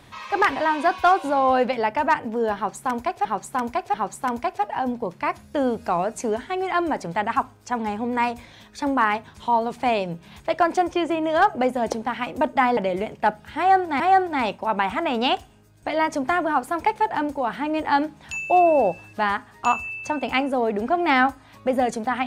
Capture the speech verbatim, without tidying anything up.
Các bạn đã làm rất tốt rồi. Vậy là các bạn vừa học xong cách phát học xong cách phát học xong cách phát âm của các từ có chứa hai nguyên âm mà chúng ta đã học trong ngày hôm nay trong bài Hall of Fame. Vậy còn chân chừ gì nữa? Bây giờ chúng ta hãy bật đài là để luyện tập hai âm này, hai âm này của bài hát này nhé. Vậy là chúng ta vừa học xong cách phát âm của hai nguyên âm O và O trong tiếng Anh rồi, đúng không nào? Bây giờ chúng ta hãy